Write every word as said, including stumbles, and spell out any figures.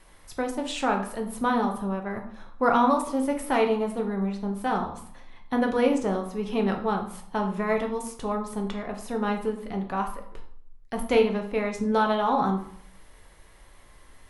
Expressive shrugs and smiles, however, were almost as exciting as the rumors themselves, and the Blaisdells became at once a veritable storm center of surmises and gossip, a state of affairs not at all unfair.